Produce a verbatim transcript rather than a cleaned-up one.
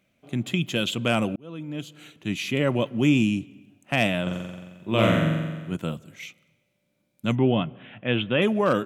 can teach us about a willingness to share what we have learned with others. Number one, as they worked